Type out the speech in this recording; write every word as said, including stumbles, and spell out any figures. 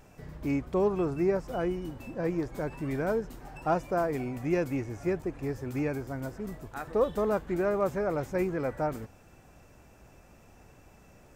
Y todos los días hay, hay esta, actividades hasta el día diecisiete, que es el día de San Jacinto. Todo, toda la actividad va a ser a las seis de la tarde.